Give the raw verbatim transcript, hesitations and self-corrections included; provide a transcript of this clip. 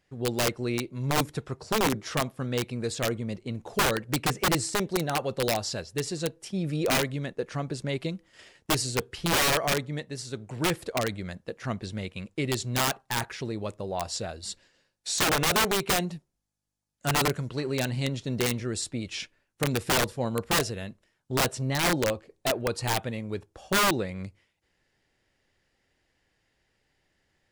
will likely move to preclude Trump from making this argument in court because it is simply not what the law says. This is a T V argument that Trump is making. This is a P R argument. This is a grift argument that Trump is making. It is not actually what the law says. So another weekend, another completely unhinged and dangerous speech from the failed former president. Let's now look at what's happening with polling